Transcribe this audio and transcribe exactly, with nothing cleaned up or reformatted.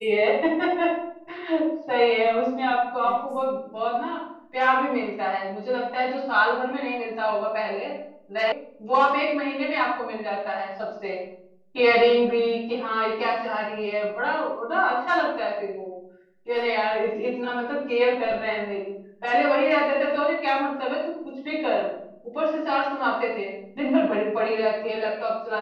है। सही है, उसमें आपको आपको बहुत बहुत ना प्यार भी मिलता है, मुझे लगता है जो साल भर में नहीं मिलता होगा पहले रह वो आप एक महीने में आपको मिल जाता है सबसे। केयरिंग भी कि हाँ ये क्या चाह रही है, बड़ा बड़ा अच्छा लगता है फिर वो कि अरे यार इत, इतना मतलब केयर कर रहे हैं मेरी। पहले वही रहते थे तो अरे क्या मतलब है तू कुछ भी कर, ऊपर से चार सुनाते थे, दिन भर बड़ी पड़ी रहती है लैपटॉप